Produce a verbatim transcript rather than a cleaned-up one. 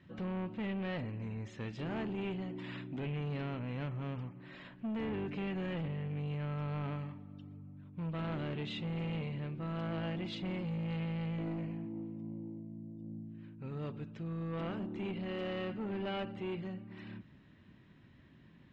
तो पे मैंने सजा ली है दुनिया यहाँ दिल के दरमियाँ। बारिशें हैं बारिशें, अब तू आती है बुलाती है